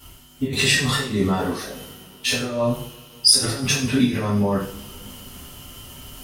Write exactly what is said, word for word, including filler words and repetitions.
یکیشون خیلی معروفه. چرا؟ صرفاً چون تو ایران مرد.